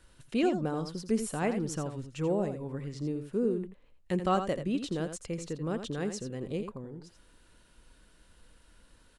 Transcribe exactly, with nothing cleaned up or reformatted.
Field Mouse was beside himself with joy over his new food and thought that beech nuts tasted much nicer than acorns.